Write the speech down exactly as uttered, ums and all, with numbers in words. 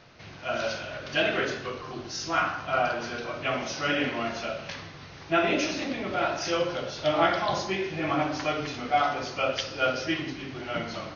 uh, denigrated book called Slap. Uh, there's a young Australian writer. Now, the interesting thing about Tsiolkovs, and I can't speak for him, I haven't spoken to him about this, but uh, speaking to people who know him some.